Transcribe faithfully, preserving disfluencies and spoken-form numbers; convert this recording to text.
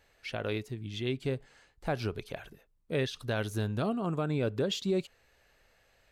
شرایط ویژه‌ای که تجربه کرده. عشق در زندان عنوان یادداشتیه